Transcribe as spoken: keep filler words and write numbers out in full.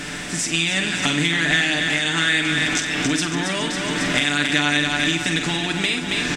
This is Ian. I'm here at Anaheim Wizard World, and I've got Ethan Nicole with me.